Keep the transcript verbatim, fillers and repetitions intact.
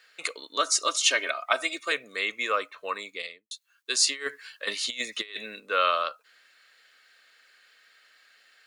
let's let's check it out. I think he played maybe like twenty games this year, and he's getting the